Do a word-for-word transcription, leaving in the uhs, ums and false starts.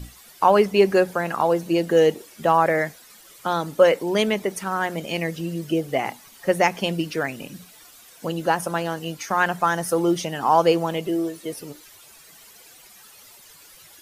always be a good friend, always be a good daughter, um, but limit the time and energy you give that, because that can be draining. When you got somebody on you trying to find a solution and all they want to do is just